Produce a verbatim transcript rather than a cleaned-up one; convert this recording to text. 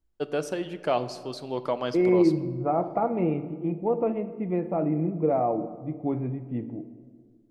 Até sair de carro, se fosse um local mais próximo. Exatamente. Enquanto a gente tivesse ali num grau de coisa de tipo